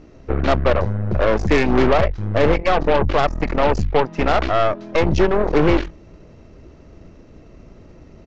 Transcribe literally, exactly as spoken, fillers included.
ነበረው ስቲሪንግ ዊል ላይ ይሄኛው ሞር ፕላስቲክ ነው ስፖርቲ ናት ኢንጂኑ ይሄ